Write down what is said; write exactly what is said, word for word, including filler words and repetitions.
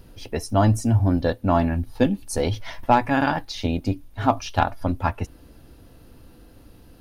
Bis neunzehnhundertneunundfünfzig war Karatschi die Hauptstadt von Pakistan.